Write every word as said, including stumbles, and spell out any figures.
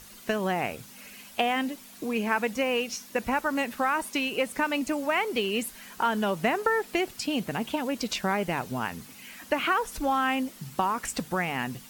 filet. And we have a date. The Peppermint Frosty is coming to Wendy's on November fifteenth, and I can't wait to try that one. The house wine boxed brand